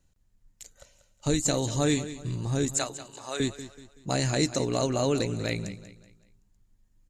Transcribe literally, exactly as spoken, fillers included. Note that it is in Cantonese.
去就去，唔去就唔去，咪喺度扭扭擰擰。